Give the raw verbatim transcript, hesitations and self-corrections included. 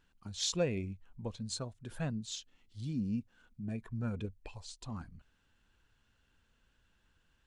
I slay but in self-defence, ye make murder pastime.